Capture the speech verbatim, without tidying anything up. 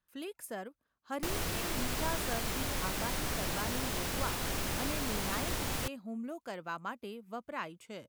Flick સર્વ હરીફને બીજા સર્વની આગાહી કરવાની રજૂઆત અને નિર્ણાયક રીતે હુમલો કરવા માટે વપરાય છે.